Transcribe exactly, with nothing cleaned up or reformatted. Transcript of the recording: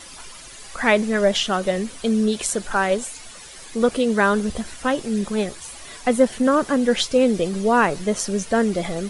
cried Vereshchagin in meek surprise, looking round with a frightened glance, as if not understanding why this was done to him.